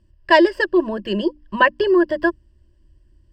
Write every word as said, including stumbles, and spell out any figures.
కలశపు మూతిని మట్టి మూతతో